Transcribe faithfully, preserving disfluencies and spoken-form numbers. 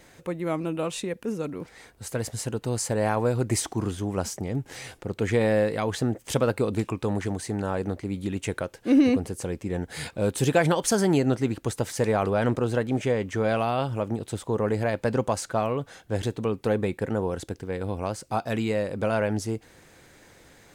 podívám na další epizodu. Dostali jsme se do toho seriálového diskurzu vlastně, protože já už jsem třeba taky odvykl tomu, že musím na jednotlivý díly čekat mm-hmm. dokonce celý týden. Co říkáš na obsazení jednotlivých postav v seriálu? Já jenom prozradím, že Joela, hlavní otcovskou roli, hraje Pedro Pascal, ve hře to byl Troy Baker, nebo respektive jeho hlas, a Ellie je Bella Ramsey.